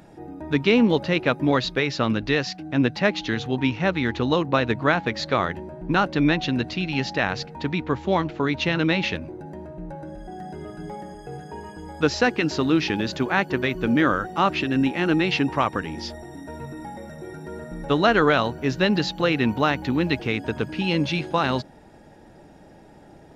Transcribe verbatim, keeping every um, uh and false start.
The game will take up more space on the disc, and the textures will be heavier to load by the graphics card, not to mention the tedious task to be performed for each animation. The second solution is to activate the mirror option in the animation properties. The letter L is then displayed in black to indicate that the P N G files